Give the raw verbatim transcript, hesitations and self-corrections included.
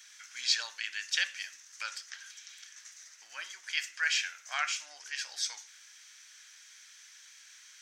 we shall be the champion. But when you give pressure, Arsenal is also